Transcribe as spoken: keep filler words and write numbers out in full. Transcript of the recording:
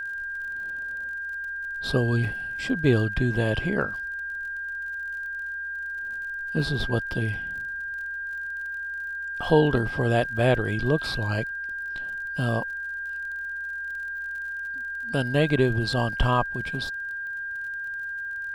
So we should be able to do that here. This is what the holder for that battery looks like. Now, the negative is on top, which is